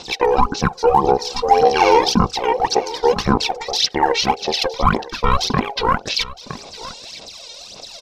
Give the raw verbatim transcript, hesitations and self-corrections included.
arising from the three years until the Three Council conspiracy to supply plastic drugs.